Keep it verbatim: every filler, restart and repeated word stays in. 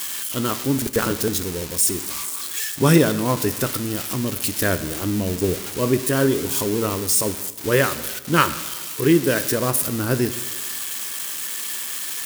أنا أقوم بفعل تجربة بسيطة، وهي أن أعطي التقنية أمر كتابي عن موضوع، وبالتالي أحولها للصوت ويعمل. نعم، أريد الاعتراف أن هذه